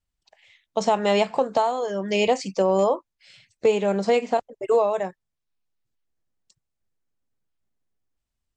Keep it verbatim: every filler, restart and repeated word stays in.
O sea, me habías contado de dónde eras y todo, pero no sabía que estabas en Perú ahora.